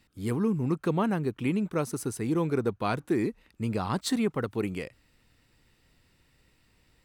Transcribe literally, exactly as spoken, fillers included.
எவ்ளோ நுணுக்கமா நாங்க கிளீனிங் பிராசஸ செய்றோங்கறத பார்த்து நீங்க ஆச்சரியப்படப் போறீங்க.